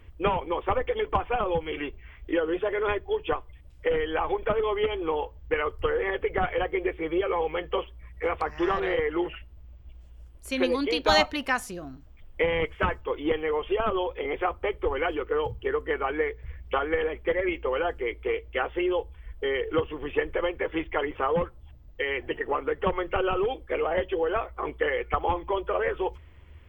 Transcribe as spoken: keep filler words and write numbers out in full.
No, no, sabes que en el pasado, Mili, y la audiencia que nos escucha, eh, la Junta de Gobierno de la Autoridad Energética era quien decidía los aumentos en la factura claro. de luz. Sin Se ningún quita, tipo de explicación. Eh, exacto, y el negociado en ese aspecto, ¿verdad? Yo creo, quiero que darle darle el crédito, ¿verdad? Que, que, que ha sido eh, lo suficientemente fiscalizador eh, de que cuando hay que aumentar la luz, que lo ha hecho, ¿verdad? Aunque estamos en contra de eso,